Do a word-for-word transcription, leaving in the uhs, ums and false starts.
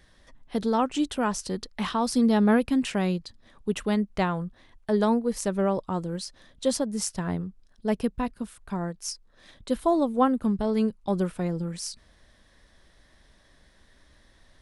had largely trusted a house in the American trade, which went down, along with several others, just at this time, like a pack of cards, the fall of one compelling other failures.